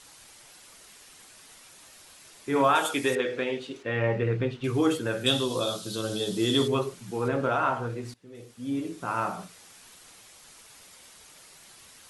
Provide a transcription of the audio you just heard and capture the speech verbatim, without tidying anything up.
Eu acho que de repente, é, de repente, de rosto, né? Vendo a fisionomia dele, eu vou, vou lembrar, ah, já vi esse filme aqui, ele tava.